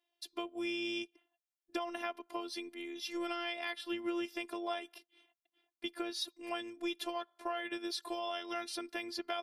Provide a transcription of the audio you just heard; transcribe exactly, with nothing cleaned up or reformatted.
but we don't have opposing views. You and I actually really think alike. Because when we talked prior to this call, I learned some things about